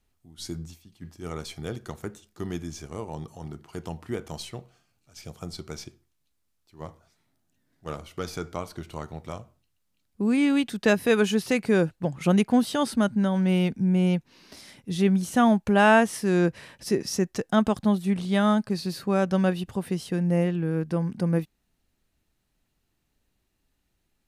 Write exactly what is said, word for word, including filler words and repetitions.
ou cette difficulté relationnelle qu'en fait, il commet des erreurs en, en ne prêtant plus attention à ce qui est en train de se passer. Tu vois ? Voilà, je ne sais pas si ça te parle, ce que je te raconte là. Oui, oui, tout à fait. Je sais que, bon, j'en ai conscience maintenant, mais, mais j'ai mis ça en place, euh, cette importance du lien, que ce soit dans ma vie professionnelle, dans, dans ma vie